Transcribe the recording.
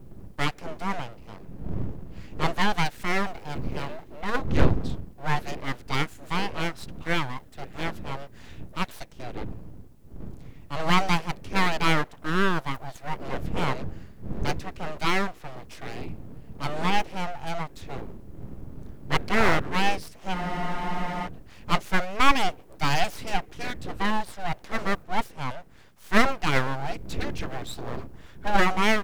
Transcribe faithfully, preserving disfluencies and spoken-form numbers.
by condemning him. And though they found in him no guilt worthy of death, they asked Pilate to have him executed. And when they had carried out all that was written of him, they took him down from the tree and laid him in a tomb. But God raised him, and for many days he appeared to those who had come up with him from Galilee to Jerusalem, who are now